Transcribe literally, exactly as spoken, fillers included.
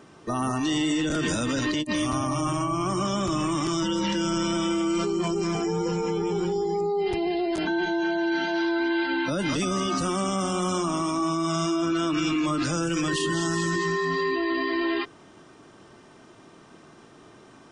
वाणीर्भवति Bharat अद्योथानम् अधर्मस्य